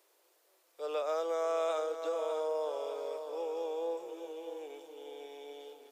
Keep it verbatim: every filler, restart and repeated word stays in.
فالأنا